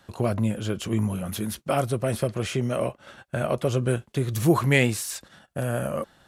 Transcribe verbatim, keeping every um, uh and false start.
dokładnie rzecz ujmując. Więc bardzo Państwa prosimy o, o to, żeby tych dwóch miejsc